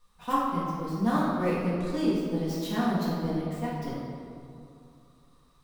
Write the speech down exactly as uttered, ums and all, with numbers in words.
Hawkins was not greatly pleased that his challenge had been accepted.